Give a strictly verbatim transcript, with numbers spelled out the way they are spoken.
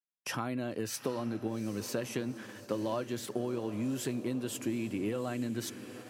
China is still undergoing a recession. The largest oil-using industry, the airline industry,